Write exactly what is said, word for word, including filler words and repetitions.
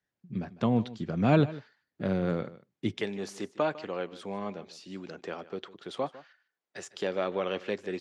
ma tante qui va mal, heu et qu'elle ne sait pas qu'elle aurait besoin d'un psy ou d'un thérapeute ou quoi que ce soit, est-ce qu'elle va avoir le réflexe d'aller